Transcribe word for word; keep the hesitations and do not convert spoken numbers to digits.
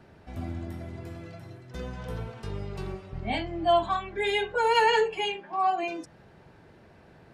Then the hungry bird came calling.